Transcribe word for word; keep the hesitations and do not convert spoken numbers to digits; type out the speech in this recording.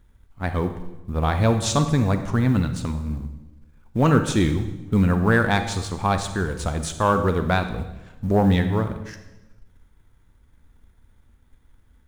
I hope that I held something like preeminence among them. One or two, whom in a rare access of high spirits I had scarred rather badly, bore me a grudge.